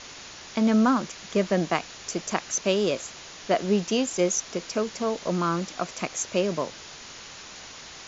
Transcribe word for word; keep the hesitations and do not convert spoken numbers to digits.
an amount given back to taxpayers that reduces the total amount of tax payable.